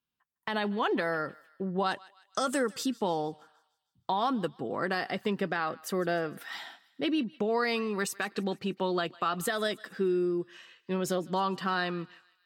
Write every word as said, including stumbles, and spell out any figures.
And I wonder what other people on the board, I, I think about sort of maybe boring, respectable people like Bob Zoellick, who you know, was a longtime